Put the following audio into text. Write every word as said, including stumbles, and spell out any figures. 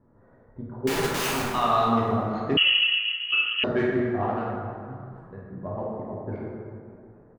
Die großen ah, natürlich die Frage, was ist denn überhaupt die optische